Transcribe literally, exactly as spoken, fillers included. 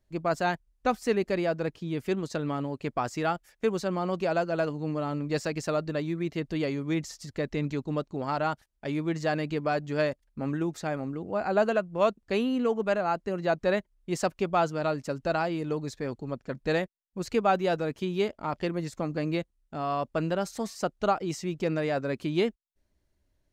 के पास आया, तब से लेकर याद रखिए फिर मुसलमानों के पास ही रहा। फिर मुसलमानों के अलग अलग हुक्मरान, जैसा कि सलाहुद्दीन अय्यूबी थे तो ये अय्यूबिड्स कहते हैं, इनकी हुकूमत को वहाँ रहा। अय्यूबिड्स जाने के बाद जो है ममलूक आए, ममलूक अलग अलग बहुत कई लोग बहरहाल आते और जाते रहे, ये सबके पास बहरहाल चलता रहा, ये लोग इस पर हुकूमत करते रहे। उसके बाद याद रखिए ये आखिर में जिसको हम कहेंगे पंद्रह सौ सत्रह ईस्वी के अंदर याद रखिए